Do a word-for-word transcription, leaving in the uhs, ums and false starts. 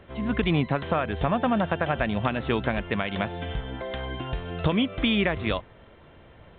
ちづくりに携わるさまざまな方々にお話を伺ってまいります。とみっぴーラジオ。